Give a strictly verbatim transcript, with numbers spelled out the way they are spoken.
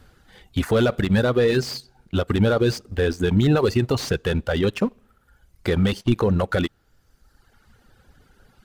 Y fue la primera vez, la primera vez desde mil novecientos setenta y ocho que México no calificó.